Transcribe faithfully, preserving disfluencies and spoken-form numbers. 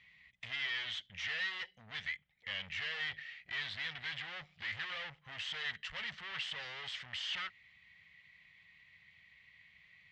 He is Jay Withy, and Jay is the individual, the hero, who saved twenty-four souls from certain